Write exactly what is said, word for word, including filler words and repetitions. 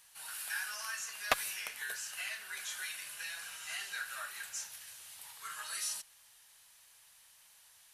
analyzing their behaviors and retraining them and their guardians. When relations